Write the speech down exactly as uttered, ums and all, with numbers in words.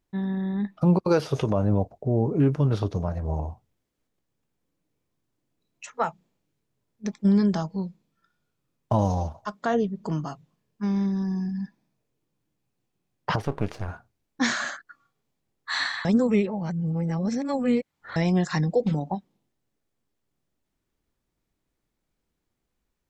음, 한국에서도 많이 먹고, 일본에서도 많이 먹어. 초밥. 근데 볶는다고? 어, 닭갈비 볶음밥. 음, 다섯 글자. 와이노블, 어, 아니, 뭐냐, 스노블 여행을 가면 꼭 먹어?